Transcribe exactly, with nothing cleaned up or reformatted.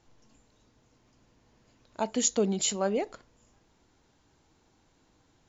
а ты что не человек